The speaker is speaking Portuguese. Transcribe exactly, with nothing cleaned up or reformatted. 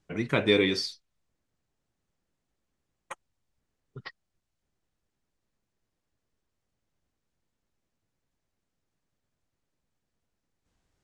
É brincadeira isso.